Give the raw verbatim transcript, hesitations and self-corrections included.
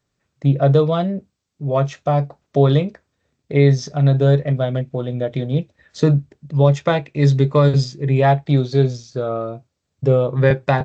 The other one, Watchpack polling, is another environment polling that you need. So Watchpack is because React uses uh, the Webpack